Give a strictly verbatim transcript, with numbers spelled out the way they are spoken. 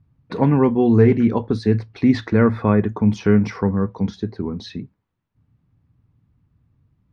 Would the honourable lady opposite please clarify the concerns from her constituency?